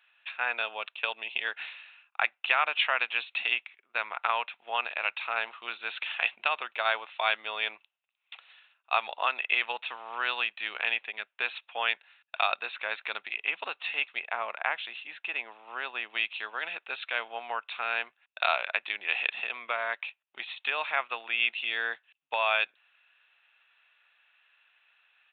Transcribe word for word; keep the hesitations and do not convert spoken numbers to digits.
kind of what killed me here. I gotta try to just take them out one at a time. Who is this guy? Another guy with five million. I'm unable to really do anything at this point. Uh, this guy's going to be able to take me out. Actually, he's getting really weak here. We're going to hit this guy one more time. Uh, I do need to hit him back. We still have the lead here, but